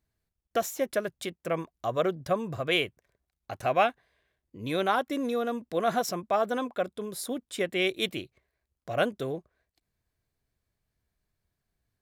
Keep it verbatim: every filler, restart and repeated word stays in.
तस्य चलच्चित्रम् अवरुद्धं भवेत् अथवा न्यूनातिन्यूनं पुनः सम्पादनं कर्तुं सूच्यते इति, परन्तु